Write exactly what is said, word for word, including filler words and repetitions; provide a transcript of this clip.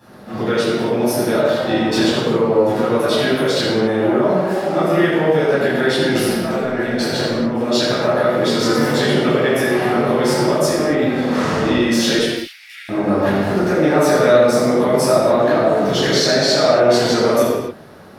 Graliśmy po mocny wiatr i ciężko było wprowadzać piłkę, szczególnie rurą. A w drugiej połowie, tak jak graliśmy już w naszych atakach, myślę, że wróciliśmy do więcej bramkowej sytuacji no i, i strzeliśmy. Determinacja do samego końca, walka, troszkę szczęścia, ale myślę, że bardzo